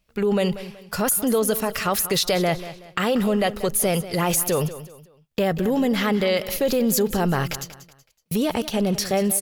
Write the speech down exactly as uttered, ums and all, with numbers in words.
Blumen, kostenlose Verkaufsgestelle, hundert Prozent Leistung. Der Blumenhandel für den Supermarkt. Wir erkennen Trends